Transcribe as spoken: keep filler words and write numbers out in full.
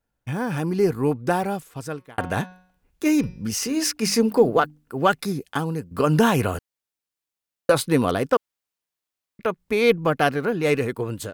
यहाँ हामीले रोप्दा र फसल काट्दा केही विशेष किसिमको वाकवाकी आउने गन्ध आइरहन्छ जसले मलाई त पेट बटारेर ल्याइरहेको हुन्छ।